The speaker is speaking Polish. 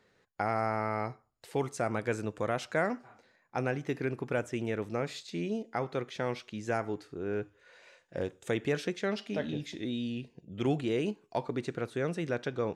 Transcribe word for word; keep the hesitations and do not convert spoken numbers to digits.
a twórca magazynu Porażka, analityk rynku pracy i nierówności, autor książki Zawód, twojej pierwszej książki tak i, i drugiej o kobiecie pracującej, dlaczego